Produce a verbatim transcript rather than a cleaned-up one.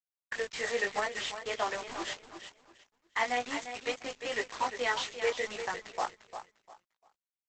Clôturer le mois de juillet dans le rouge. Analyse du B T P le trente et un juillet deux mille vingt-trois.